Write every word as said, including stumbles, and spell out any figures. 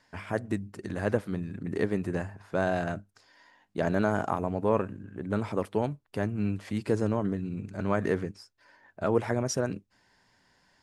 احدد الهدف من من الايفنت ده. ف يعني انا على مدار اللي انا حضرتهم كان في كذا نوع من انواع الايفنتس. اول حاجه مثلا